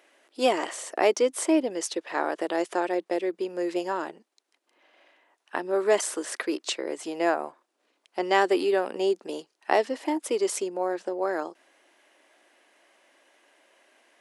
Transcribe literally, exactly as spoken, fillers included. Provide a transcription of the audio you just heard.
Yes, I did say to Mister Power that I thought I'd better be moving on. I'm a restless creature, as you know, and now that you don't need me, I have a fancy to see more of the world.